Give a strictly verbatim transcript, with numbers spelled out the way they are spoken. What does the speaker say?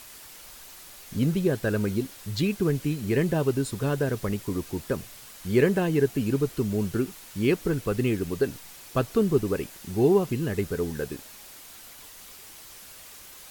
India தலைமையில் G twenty இரண்டாவது சுகாதார பணிக்குழு கூட்டம் இரண்டாயிரத்து இருபத்து மூன்று ஏப்ரல் பதினேழு முதல் பத்தொன்பது வரை கோவாவில் நடைபெறவுள்ளது.